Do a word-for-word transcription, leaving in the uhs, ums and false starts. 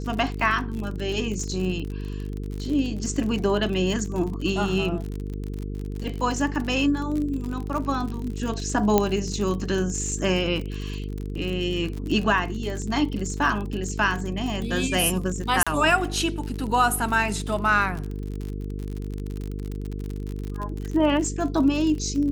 no mercado uma vez de, de distribuidora mesmo e Aham. depois acabei não, não provando de outros sabores, de outras é, é, iguarias, né? Que eles falam, que eles fazem, né? Das Isso. ervas e Mas tal. qual é o tipo que tu gosta mais de tomar? É, esse que eu tomei tinha